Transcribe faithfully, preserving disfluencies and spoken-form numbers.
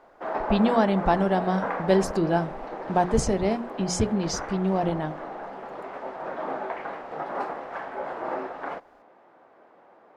Pinuaren panorama belztu da, batez ere insignis pinuarena.